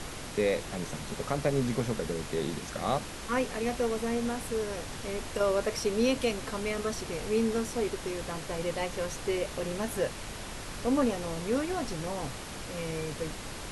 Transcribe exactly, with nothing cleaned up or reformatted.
で、谷さん、ちょっと簡単に自己紹介いただいていいですか？はい、ありがとうございます。えーっと、私、三重県亀山市でウィンドソイルという団体で代表しております。主にあの乳幼児の、えーっと